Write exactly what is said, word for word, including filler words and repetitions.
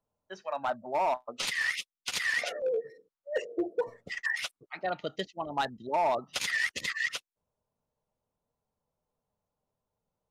this one on my blog. I gotta put this one on my blog.